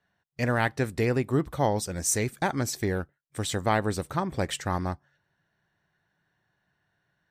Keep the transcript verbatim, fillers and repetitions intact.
interactive daily group calls in a safe atmosphere for survivors of complex trauma,